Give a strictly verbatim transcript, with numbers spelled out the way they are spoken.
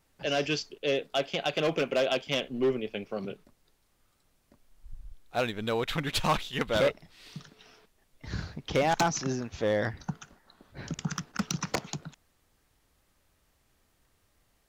and I just it, I can't I can open it, but I, I can't move anything from it. I don't even know which one you're talking about. Chaos isn't fair.